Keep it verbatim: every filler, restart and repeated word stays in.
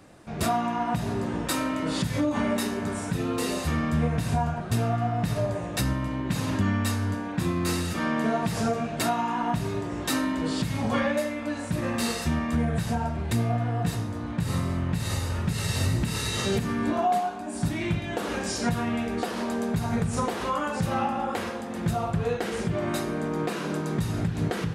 So much love, love it.